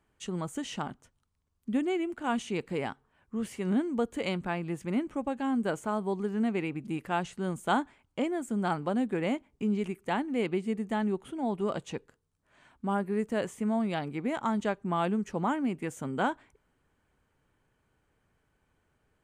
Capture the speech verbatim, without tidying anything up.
açılması şart. Dönelim Karşıyaka'ya. Rusya'nın Batı emperyalizminin propaganda salvolarına verebildiği karşılığınsa en azından bana göre incelikten ve beceriden yoksun olduğu açık. Margarita Simonyan gibi ancak malum çomar medyasında